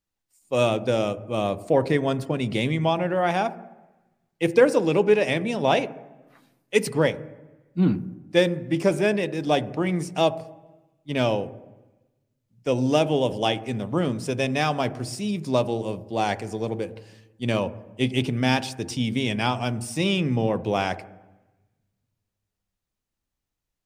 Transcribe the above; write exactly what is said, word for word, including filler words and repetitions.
uh, the uh, four K one twenty gaming monitor I have, if there's a little bit of ambient light, it's great. Mm. Then because then it, it like brings up, you know, the level of light in the room. So then now my perceived level of black is a little bit, you know, it, it can match the T V, and now I'm seeing more black.